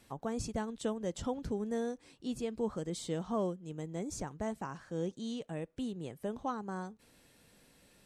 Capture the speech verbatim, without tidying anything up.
关系当中的冲突呢，意见不合的时候，你们能想办法合一而避免分化吗？